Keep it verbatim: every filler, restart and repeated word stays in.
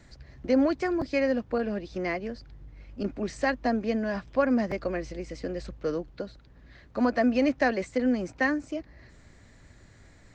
de muchas mujeres de los pueblos originarios, impulsar también nuevas formas de comercialización de sus productos, como también establecer una instancia